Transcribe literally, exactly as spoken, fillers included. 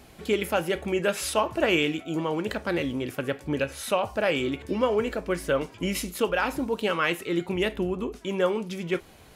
que ele fazia comida só pra ele, em uma única panelinha, ele fazia comida só pra ele, uma única porção, e se sobrasse um pouquinho a mais, ele comia tudo e não dividia